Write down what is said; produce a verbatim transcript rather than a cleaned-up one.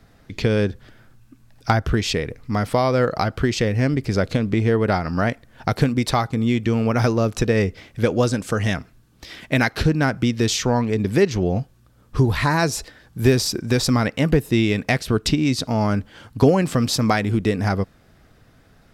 we could, I appreciate it. My father, I appreciate him because I couldn't be here without him, right? I couldn't be talking to you, doing what I love today if it wasn't for him. And I could not be this strong individual who has this this amount of empathy and expertise on going from somebody who didn't have a